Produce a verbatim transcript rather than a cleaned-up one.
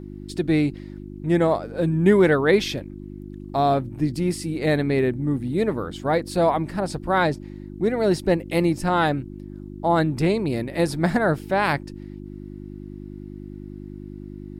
It's to be, you know, a new iteration of the D C animated movie universe, right? So I'm kind of surprised we didn't really spend any time on Damian. As a matter of fact,